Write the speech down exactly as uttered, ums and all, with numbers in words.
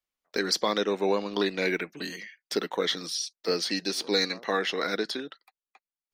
They responded overwhelmingly negatively to the questions: Does he display an impartial attitude?